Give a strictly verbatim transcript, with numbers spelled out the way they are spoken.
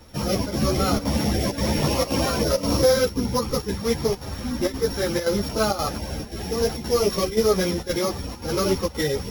Es un cortocircuito, ya que se le avista un equipo de sonido en el interior, es lo único que